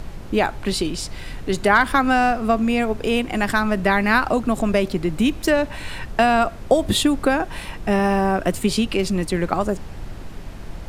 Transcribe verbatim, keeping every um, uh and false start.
Ja, precies. Dus daar gaan we wat meer op in. En dan gaan we daarna ook nog een beetje de diepte uh, opzoeken. Uh, het fysiek is natuurlijk altijd